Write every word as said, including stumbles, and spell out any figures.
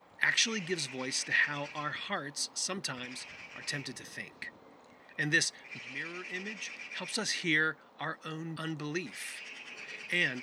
actually gives voice to how our hearts sometimes are tempted to think. And this mirror image helps us hear our own unbelief. And